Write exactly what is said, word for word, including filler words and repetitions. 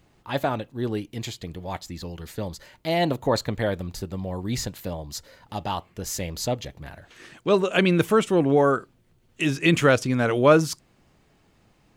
I found it really interesting to watch these older films and, of course, compare them to the more recent films about the same subject matter. Well, I mean, the First World War is interesting in that it was